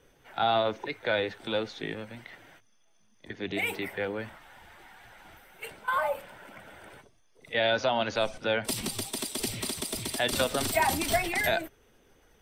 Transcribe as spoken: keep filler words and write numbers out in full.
Uh, thick guy is close to you, I think. If you didn't T P away. Yeah, someone is up there. Headshot him. Yeah, he's right here. Yeah.